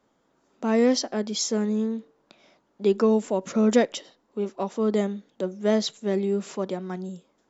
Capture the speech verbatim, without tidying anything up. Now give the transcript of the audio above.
buyers are discerning. They go for projects with offer them the best value for their money.